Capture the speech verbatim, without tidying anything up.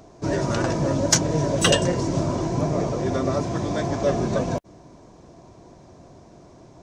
ಹಾಸ್ಪಿಟಲ್ನಾಗ